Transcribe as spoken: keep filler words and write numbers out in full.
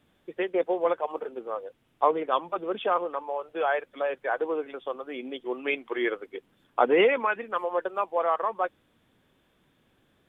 சேர்த்து எப்போ போல கம்மிட்டு இருந்துக்குவாங்க. அவங்களுக்கு ஐம்பது வருஷம் ஆகும் நம்ம வந்து ஆயிரத்தி தொள்ளாயிரத்தி அறுபதுல சொன்னது இன்னைக்கு உண்மைன்னு புரியறதுக்கு. அதே மாதிரி நம்ம மட்டும்தான் போராடுறோம்.